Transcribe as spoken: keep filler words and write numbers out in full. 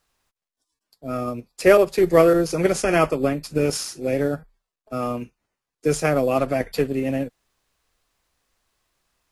Um, Tale of Two Brothers, I'm going to send out the link to this later. Um, this had a lot of activity in it.